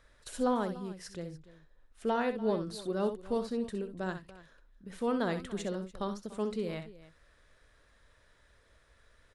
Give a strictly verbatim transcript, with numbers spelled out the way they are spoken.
"Fly," he exclaimed. "Fly at once, without pausing to look back. Before night we shall have passed the frontier."